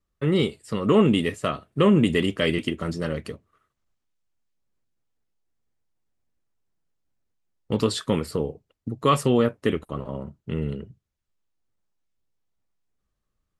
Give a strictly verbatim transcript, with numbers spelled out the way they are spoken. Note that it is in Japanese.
に、その論理でさ、論理で理解できる感じになるわけよ。落とし込む、そう。僕はそうやってるかな。うん。